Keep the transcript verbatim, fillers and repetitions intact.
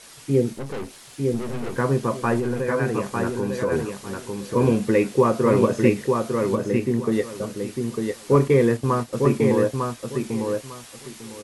Y, en, okay. y entonces acá mi papá yo le regalaría papá, la, consola, la consola, como un Play cuatro, algo así, Play cuatro, algo así, Play cinco ya está, Play cinco ya está, porque él es más, así porque él es más, así como de,